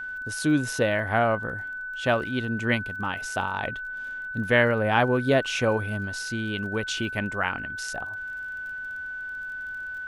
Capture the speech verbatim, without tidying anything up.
The soothsayer, however, shall eat and drink at my side, and verily I will yet show him a sea in which he can drown himself."